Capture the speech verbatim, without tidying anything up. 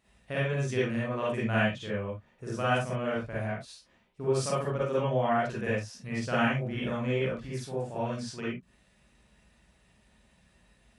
Heaven has given him a lovely night, Joe, his last on earth, perhaps. He will suffer but a little more after this, and his dying will be only a peaceful falling asleep.